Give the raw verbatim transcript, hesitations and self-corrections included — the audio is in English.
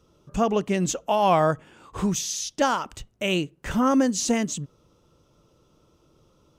Republicans are who stopped a common sense